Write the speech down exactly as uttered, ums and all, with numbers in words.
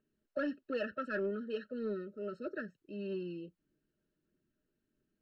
pues pudieras pasar unos días con, con nosotras y